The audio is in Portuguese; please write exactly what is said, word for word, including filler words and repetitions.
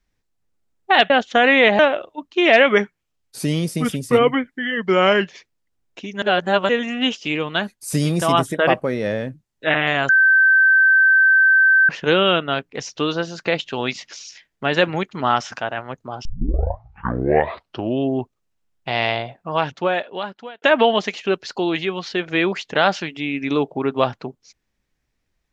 É, a série era o que era mesmo. Sim, sim, Os sim, sim. próprios Peaky Blinders, que na verdade eles existiram, né? Sim, Então sim, a desse série papo aí é. é mostrando essa- todas essas questões. Mas é muito massa, cara, é muito massa. O Arthur. É, o Arthur é, o Arthur é até bom você que estuda psicologia, você vê os traços de, de loucura do Arthur.